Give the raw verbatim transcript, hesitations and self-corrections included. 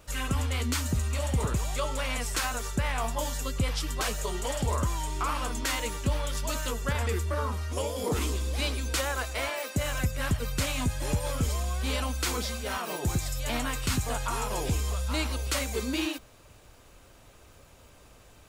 Got on that new Dior, yo ass out of style, hoes look at you like the Lord. Automatic doors with the rabbit fur floors. Then you gotta add that I got the damn force. Yeah, them Forgiatos, and I keep the auto. Nigga play with me,